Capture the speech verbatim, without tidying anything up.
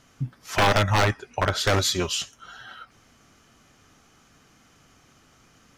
Fahrenheit or Celsius.